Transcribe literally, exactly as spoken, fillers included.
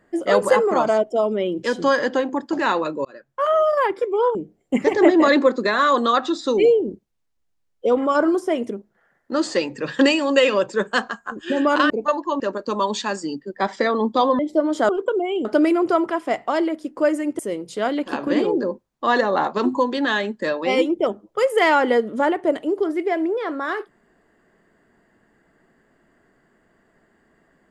Mas É onde o- você a mora próxima. Eu tô, atualmente? eu tô em Portugal agora. Ah, que bom. Você também mora em Portugal, norte ou sul? Sim, eu moro no centro. No centro. Nenhum nem outro. Eu moro Ai, no... vamos comer então para tomar um chazinho, porque o café eu não tomo, A gente toma chá. Eu também. Eu também não tomo café. Olha que coisa interessante. Olha que tá curioso. vendo? Olha lá, vamos combinar então, É, hein? então. Pois é, olha, vale a pena. Inclusive, a minha máquina